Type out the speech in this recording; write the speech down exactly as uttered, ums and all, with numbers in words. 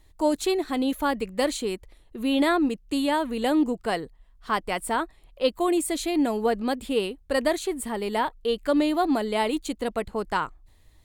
Cochin Hanifa दिग्दर्शित 'वीणा मित्तिया विलंगुकल' हा त्याचा एकोणीसशे नव्वद मध्ये प्रदर्शित झालेला एकमेव मल्याळी चित्रपट होता.